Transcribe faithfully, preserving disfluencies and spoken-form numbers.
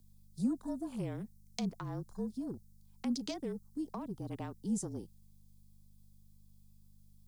You pull the hair, and I'll pull you. And together, we ought to get it out easily.